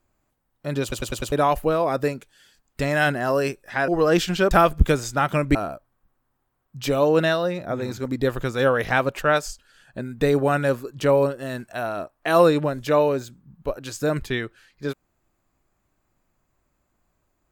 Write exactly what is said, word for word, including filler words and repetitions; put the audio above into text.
and just, just, just played off well. I think Dana and Ellie had a relationship. Tough because it's not going to be uh, Joe and Ellie. I think mm-hmm. it's going to be different because they already have a trust. And day one of Joe and uh, Ellie, when Joe is just them two, he just